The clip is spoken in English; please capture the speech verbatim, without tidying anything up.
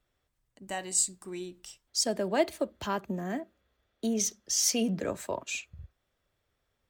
That is Greek. So the word for partner is σύντροφος.